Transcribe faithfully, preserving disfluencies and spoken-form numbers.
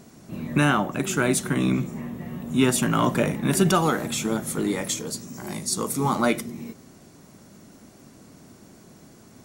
Now, extra ice cream, yes or no? Okay, and it's a dollar extra for the extras. Alright, so if you want like